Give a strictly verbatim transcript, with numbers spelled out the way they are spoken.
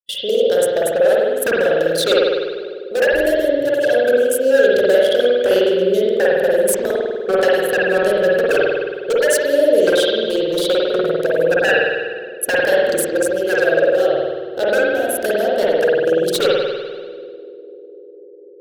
શ્રી હસ્તાક્ષર સંબંધ છે. વડાપ્રધાન ઇન્ડોનેશિયા ઇન્ટરનેશનલ ટ્રેડ યુનિયન કોન્ફરન્સમાં પોતાના સંબોધન વખતે ઇન્ડસ્ટ્રીયલ રિલેશન બિલ વિશે પ્રવર્તવ્યો હતા. સરકાર ક્રિસમસની રજા બાદ અમલ પાસ કરવા કાર્યક્રમ કરી છે.